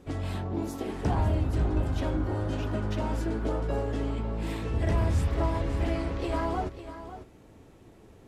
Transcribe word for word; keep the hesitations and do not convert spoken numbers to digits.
Не встряхает темно, в чем буду ждать часу до поры. Раз, два, три, я